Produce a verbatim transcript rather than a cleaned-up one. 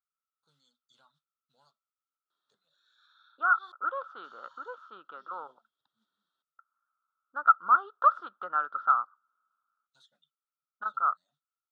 逆にいらんもらっても。いや嬉しいで嬉しいけど、なんか毎年ってなるとさ、確かになんか